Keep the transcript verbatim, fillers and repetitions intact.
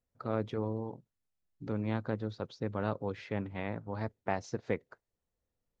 का जो दुनिया का जो सबसे बड़ा ओशियन है वो है पैसिफिक।